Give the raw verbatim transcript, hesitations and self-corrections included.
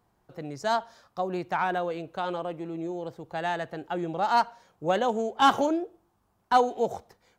النساء قوله تعالى وإن كان رجل يورث كلالة أو امرأة وله أخ أو أخت